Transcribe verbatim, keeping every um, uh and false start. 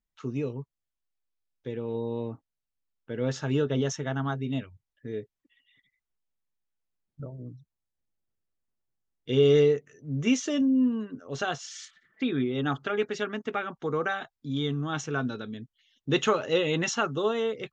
estudió, pero, pero he sabido que allá se gana más dinero. Eh, no. Eh, dicen, o sea, sí, en Australia especialmente pagan por hora y en Nueva Zelanda también. De hecho, eh, en esas dos he, he